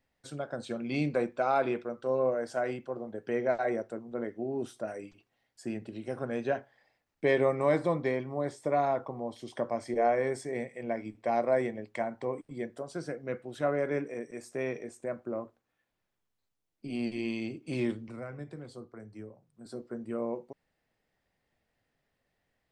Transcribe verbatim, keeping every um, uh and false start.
es una canción linda y tal, y de pronto es ahí por donde pega y a todo el mundo le gusta y se identifica con ella, pero no es donde él muestra como sus capacidades en, en la guitarra y en el canto. Y entonces eh, me puse a ver el, el- este, este Unplugged y, y realmente me sorprendió, me sorprendió